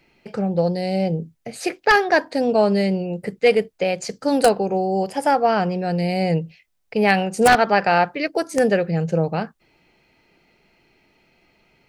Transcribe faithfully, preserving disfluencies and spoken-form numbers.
그럼 너는 식당 같은 거는 그때그때 즉흥적으로 찾아봐? 아니면은 그냥 지나가다가 필 꽂히는 대로 그냥 들어가?